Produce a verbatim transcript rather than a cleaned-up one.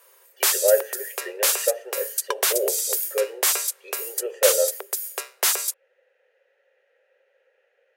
Die drei Flüchtlinge schaffen es zum Boot und können die Insel verlassen.